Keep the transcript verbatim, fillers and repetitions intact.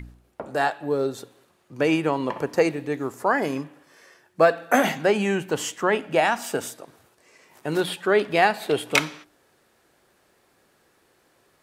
that was made on the potato digger frame, but they used a straight gas system. And this straight gas system